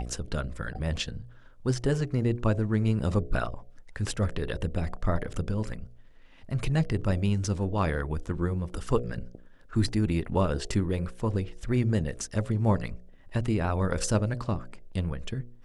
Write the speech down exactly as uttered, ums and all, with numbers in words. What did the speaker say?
of Dunfern Mansion was designated by the ringing of a bell constructed at the back part of the building, and connected by means of a wire with the room of the footman, whose duty it was to ring fully three minutes every morning at the hour of seven o'clock in winter